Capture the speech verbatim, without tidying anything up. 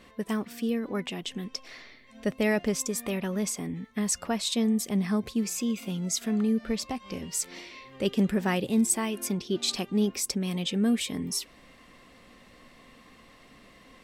without fear or judgment. The therapist is there to listen, ask questions, and help you see things from new perspectives. They can provide insights and teach techniques to manage emotions,